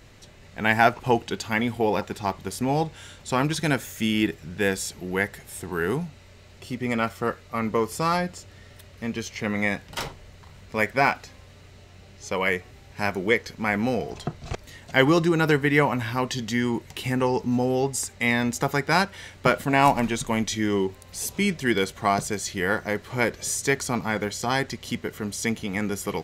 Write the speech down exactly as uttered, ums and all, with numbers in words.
And I have poked a tiny hole at the top of this mold, so I'm just going to feed this wick through, keeping enough for on both sides, and just trimming it like that. So I have wicked my mold. I will do another video on how to do candle molds and stuff like that, but for now I'm just going to speed through this process here. I put sticks on either side to keep it from sinking in this little